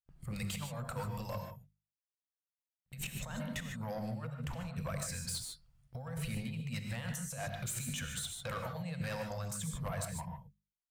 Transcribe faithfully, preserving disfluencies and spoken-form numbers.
from the Q R code below. If you're planning to enroll more than twenty devices, or if you need the advanced set of features that are only available in supervised mode,